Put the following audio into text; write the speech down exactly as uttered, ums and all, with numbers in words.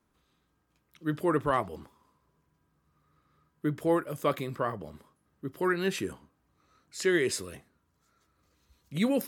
Report a problem. Report a fucking problem. Report an issue. Seriously. You will